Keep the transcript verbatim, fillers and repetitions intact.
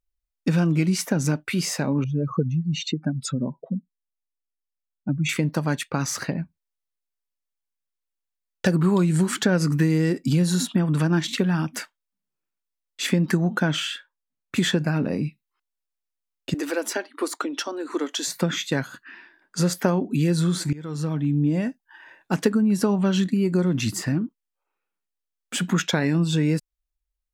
Ewangelista zapisał, że chodziliście tam co roku, aby świętować Paschę. Tak było i wówczas, gdy Jezus miał dwanaście lat. Święty Łukasz pisze dalej. Kiedy wracali po skończonych uroczystościach, został Jezus w Jerozolimie, a tego nie zauważyli jego rodzice, przypuszczając, że jest